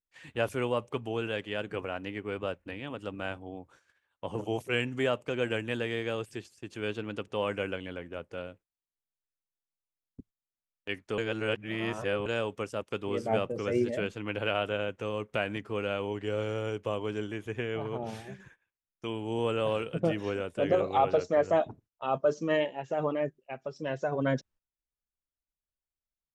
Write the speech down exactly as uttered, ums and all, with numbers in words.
या फिर वो आपको बोल रहा है कि यार घबराने की कोई बात नहीं है, मतलब मैं हूँ। और वो फ्रेंड भी आपका अगर डरने लगेगा उस सिचुएशन में, तब तो और डर लगने लग जाता है। एक तो रेस हाँ, है हो रहा है, ऊपर से आपका ये दोस्त भी बात तो आपको वैसे सही है। सिचुएशन में डरा रहा है, तो और पैनिक हो रहा है, वो क्या है, भागो जल्दी से वो। हाँ। तो वो वाला और अजीब हो जाता है, मतलब गड़बड़ हो आपस में जाता है। ऐसा आपस में ऐसा होना आपस में ऐसा होना